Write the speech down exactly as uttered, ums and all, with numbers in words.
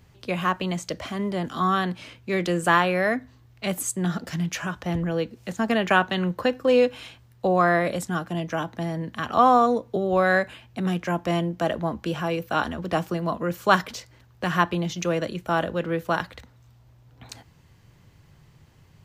your happiness dependent on your desire, it's not going to drop in really, it's not going to drop in quickly, or it's not going to drop in at all, or it might drop in, but it won't be how you thought, and it definitely won't reflect the happiness, joy that you thought it would reflect.